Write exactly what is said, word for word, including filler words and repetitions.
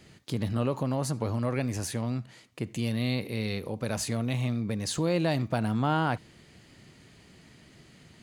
Quienes no lo conocen, pues es una organización que tiene eh, operaciones en Venezuela, en Panamá.